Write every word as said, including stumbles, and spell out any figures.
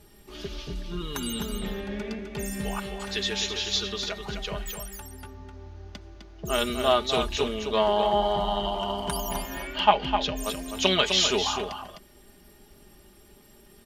嗯，哇哇，这些设施都是很久很久。嗯，那就中个号角，中尾数好了。